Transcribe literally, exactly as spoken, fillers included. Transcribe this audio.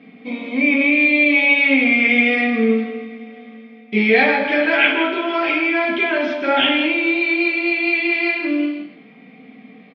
إياك نعبد وإياك نستعين